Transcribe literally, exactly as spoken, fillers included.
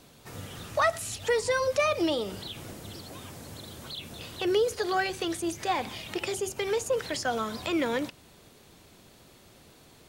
What's presumed dead mean? It means the lawyer thinks he's dead because he's been missing for so long and no one